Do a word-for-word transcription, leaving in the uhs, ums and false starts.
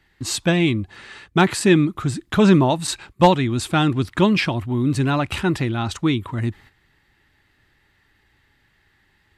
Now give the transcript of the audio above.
Spain. Maxim Kozimov's body was found with gunshot wounds in Alicante last week, where he